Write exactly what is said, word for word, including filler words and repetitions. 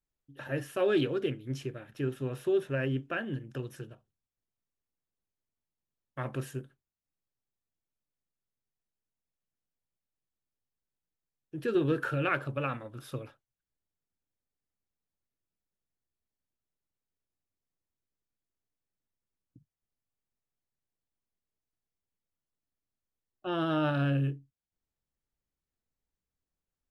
还稍微有点名气吧，就是说说出来一般人都知道。啊，不是，就是不是可辣可不辣嘛，不是说了。啊、